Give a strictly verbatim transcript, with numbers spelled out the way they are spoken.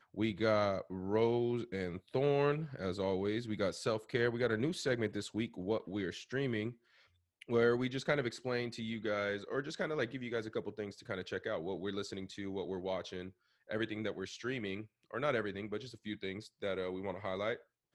We got Rose and Thorn, as always. We got self-care. We got a new segment this week, What We're Streaming, where we just kind of explain to you guys, or just kind of like give you guys a couple things to kind of check out, what we're listening to, what we're watching, everything that we're streaming, or not everything, but just a few things that uh, we want to highlight.